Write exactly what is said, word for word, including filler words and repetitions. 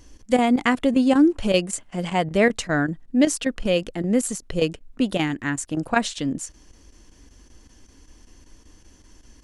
Then, after the young pigs had had their turn, Mister Pig and Missus Pig began asking questions.